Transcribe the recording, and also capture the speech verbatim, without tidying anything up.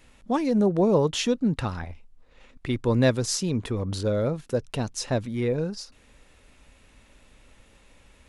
Why in the world shouldn't I? People never seem to observe that cats have ears.